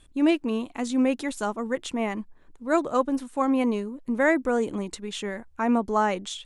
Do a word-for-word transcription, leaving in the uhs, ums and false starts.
You make me, as you make yourself, a rich man. The world opens before me anew, and very brilliantly, to be sure. I am obliged.